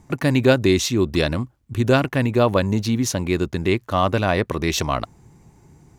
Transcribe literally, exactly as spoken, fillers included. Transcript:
ഭിതാർകനിക ദേശീയോദ്യാനം ഭിതാർകനിക വന്യജീവി സങ്കേതത്തിന്റെ കാതലായ പ്രദേശമാണ്.